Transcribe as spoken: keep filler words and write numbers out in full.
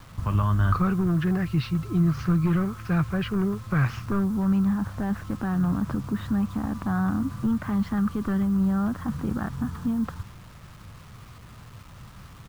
حالا نه کار به اونجا نکشید. اینستاگرام صفحه‌شون رو بست. دومین هفته است که برنامه تو گوش نکردم. این پنجشنبه که داره میاد هفته بعد میام.